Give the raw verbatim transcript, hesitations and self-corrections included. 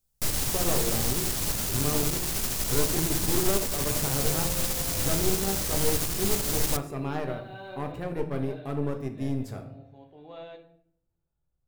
Kalau orang mau रोटी पूर्वक अवस्थाहरूमा जमिनमा समय सीमित रूपमा समाएर अँठ्याउने पनि अनुमति दिइन्छ।